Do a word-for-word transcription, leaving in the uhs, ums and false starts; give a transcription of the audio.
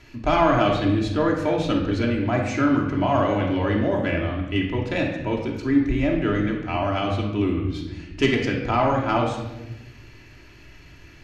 Powerhouse in historic Folsom presenting Mike Shermer tomorrow and Lori Morvan on April tenth, both at three p m during their Powerhouse of Blues. Tickets at Powerhouse